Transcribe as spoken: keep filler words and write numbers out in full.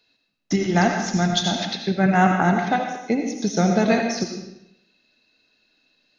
Die Landsmannschaft übernahm anfangs insbesondere so